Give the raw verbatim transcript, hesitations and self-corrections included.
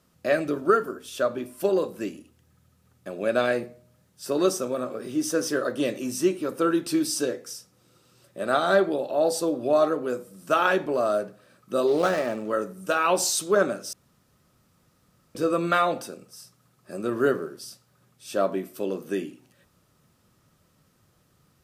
and the rivers shall be full of thee. And when I, so listen, when I, he says here again, Ezekiel thirty-two six, and I will also water with thy blood the land where thou swimmest, to the mountains, and the rivers shall be full of thee.